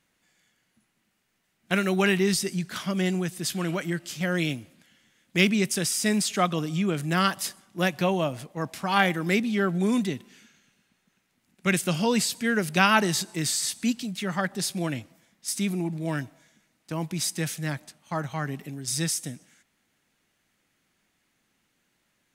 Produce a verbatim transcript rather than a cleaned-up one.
I don't know what it is that you come in with this morning, what you're carrying. Maybe it's a sin struggle that you have not let go of, or pride, or maybe you're wounded. But if the Holy Spirit of God is, is speaking to your heart this morning, Stephen would warn, don't be stiff-necked, hard-hearted, and resistant.